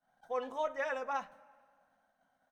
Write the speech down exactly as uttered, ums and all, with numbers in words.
คนโคตรเยอะเลยป่ะ